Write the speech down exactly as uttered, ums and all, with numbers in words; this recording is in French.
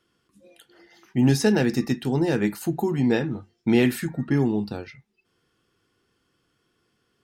Une scène avait été tournée avec Foucault lui-même, mais elle fut coupée au montage.